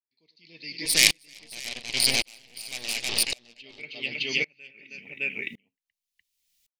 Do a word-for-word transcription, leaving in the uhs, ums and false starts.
Cortile dei deserti, la geografia del regno.